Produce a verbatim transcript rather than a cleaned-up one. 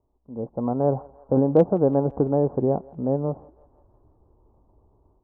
de esta manera. El inverso de menos tres medios sería menos